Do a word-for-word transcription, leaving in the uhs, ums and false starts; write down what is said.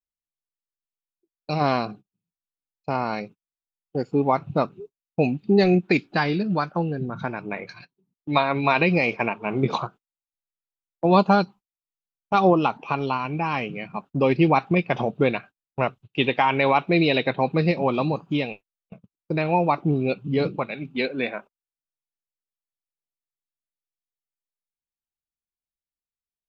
อ่าใช่แต่คือวัดแบบผมยังติดใจเรื่องวัดเอาเงินมาขนาดไหนค่ะมามาได้ไงขนาดนั้นดีกว่าเพราะว่าถ้าถ้าโอนหลักพันล้านได้อย่างเงี้ยครับโดยที่วัดไม่กระทบด้วยนะแบบกิจการในวัดไม่มีอะไรกระทบไม่ใช่โอนแล้วหมดเกลี้ยงแสดงว่าวัดมีเงินเยอะกว่านั้นอีกเยอะเลยฮะ